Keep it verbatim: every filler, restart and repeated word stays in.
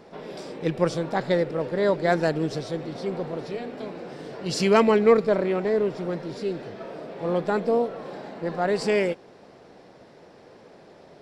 el porcentaje de procreo que anda en un sesenta y cinco por ciento, y si vamos al norte, Río Negro, un cincuenta y cinco por ciento. Por lo tanto, me parece